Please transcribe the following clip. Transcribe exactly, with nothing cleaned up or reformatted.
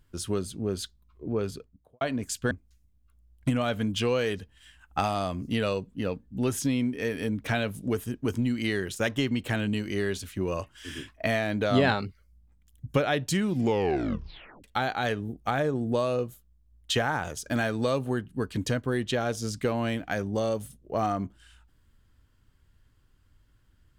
This was was was quite an experience. You know, I've enjoyed, um, you know, you know, listening and, and kind of with with new ears. That gave me kind of new ears, if you will. And um, yeah, but I do love, I I I love jazz, and I love where where contemporary jazz is going. I love um,